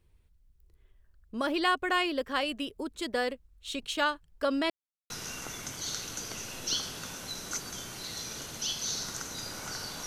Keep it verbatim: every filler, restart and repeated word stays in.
महिला पढ़ाई लखाई दी उच्च दर, शिक्षा, कम्मै